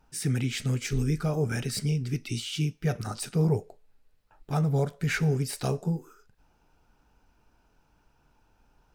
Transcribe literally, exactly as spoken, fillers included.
семирічного чоловіка у вересні дві тисячі п'ятнадцятого року. Пан Ворд пішов у відставку